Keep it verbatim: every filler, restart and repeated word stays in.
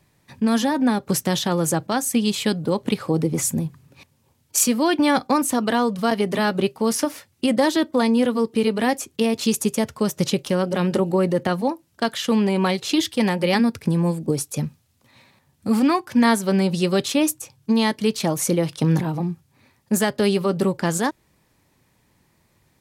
но жадно опустошала запасы еще до прихода весны. Сегодня он собрал два ведра абрикосов и даже планировал перебрать и очистить от косточек килограмм-другой до того, как шумные мальчишки нагрянут к нему в гости. Внук, названный в его честь, не отличался легким нравом. Зато его друг Азат